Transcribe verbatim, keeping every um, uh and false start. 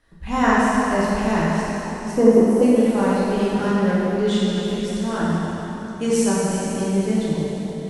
Past as past, since it signifies being under a condition of fixed time, is something individual.